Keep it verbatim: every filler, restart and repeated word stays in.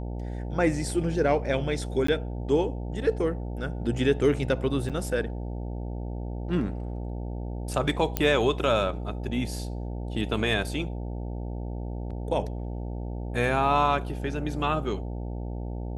Mas isso, no geral, é uma escolha do diretor, né? Do diretor, quem tá produzindo a série. Hum. Sabe qual que é outra atriz que também é assim? Qual? É a que fez a Miss Marvel.